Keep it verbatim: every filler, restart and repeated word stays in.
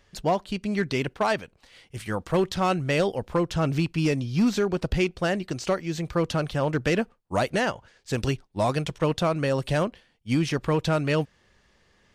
while keeping your data private. If you're a Proton Mail or Proton V P N user with a paid plan, you can start using Proton Calendar Beta right now. Simply log into Proton Mail account, use your Proton Mail